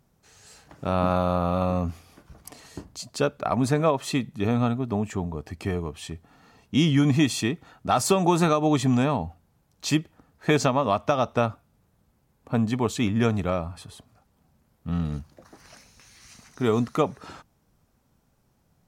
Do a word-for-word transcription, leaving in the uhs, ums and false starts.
아, 진짜 아무 생각 없이 여행하는 거 너무 좋은 것 같아요. 계획 없이. 이윤희 씨, 낯선 곳에 가보고 싶네요. 집, 회사만 왔다 갔다 한 지 벌써 일 년이라 하셨습니다. 음. 그래요. 그러니까